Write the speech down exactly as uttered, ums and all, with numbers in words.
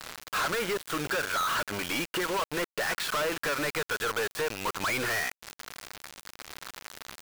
ہمیں یہ سن کر راحت ملی کہ وہ اپنے ٹیکس فائل کرنے کے تجربے سے مطمئن ہیں۔